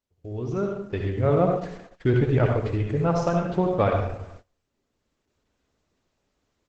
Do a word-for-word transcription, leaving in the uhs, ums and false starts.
Rose, der Jüngere, führte die Apotheke nach seinem Tod weiter.